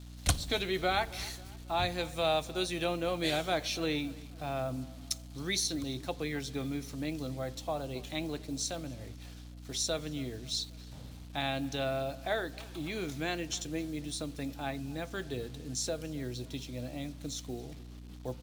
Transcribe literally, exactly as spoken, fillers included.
It's good to be back. I have, uh, for those of you who don't know me, I've actually um, recently, a couple of years ago, moved from England, where I taught at an Anglican seminary for seven years. And uh, Eric, you have managed to make me do something I never did in seven years of teaching at an Anglican school or